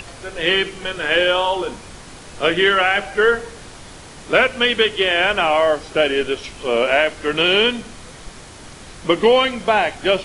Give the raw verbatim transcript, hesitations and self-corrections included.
and heaven and hell and a hereafter. Let me begin our study this uh, afternoon by going back just